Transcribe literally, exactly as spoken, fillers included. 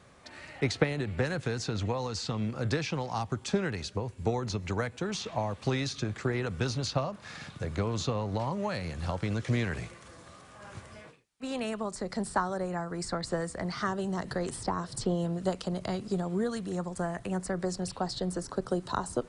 Expanded benefits as well as some additional opportunities. Both boards of directors are pleased to create a business hub that goes a long way in helping the community. Being able to consolidate our resources and having that great staff team that can, uh, you know, really be able to answer business questions as quickly possi